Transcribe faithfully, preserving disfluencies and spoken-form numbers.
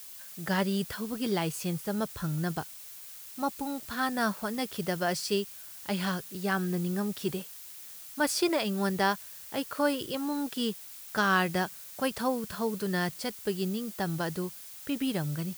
ꯒꯥꯔꯤ ꯊꯧꯕꯒꯤ ꯂꯥꯏꯁꯦꯟꯁ ꯑꯃ ꯐꯪꯅꯕ ꯃꯄꯨꯡ ꯐꯥꯅ ꯍꯣꯠꯅꯈꯤꯗꯕ ꯑꯁꯤ ꯑꯩꯍꯥꯛ ꯌꯥꯝꯅ ꯅꯤꯉꯝꯈꯤꯗꯦ ꯫ ꯃꯁꯤꯅ ꯑꯩꯉꯣꯟꯗ ꯑꯩꯈꯣꯏ ꯏꯃꯨꯡꯒꯤ ꯀꯥꯔꯗ ꯀꯣꯏꯊꯧ ꯊꯧꯗꯨꯅ ꯆꯠꯄꯒꯤ ꯅꯤꯡꯇꯝꯕ ꯑꯗꯨ ꯄꯤꯕꯤꯔꯝꯒꯅꯤ ꯫